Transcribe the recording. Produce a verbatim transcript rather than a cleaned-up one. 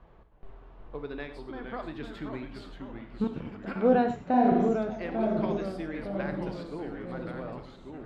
over the next, over man, the probably next, just two probably weeks. Just two weeks. And we'll call this series Back to School. We might as well.